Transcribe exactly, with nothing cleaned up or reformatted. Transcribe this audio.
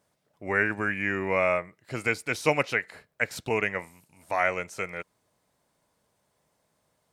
Where were you? Because um, there's there's so much like exploding of violence in it.